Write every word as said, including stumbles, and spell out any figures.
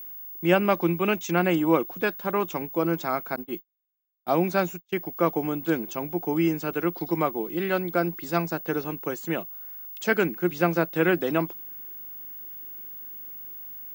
미얀마 군부는 지난해 이월 쿠데타로 정권을 장악한 뒤 아웅산 수치 국가고문 등 정부 고위 인사들을 구금하고 일 년간 비상사태를 선포했으며 최근 그 비상사태를 내년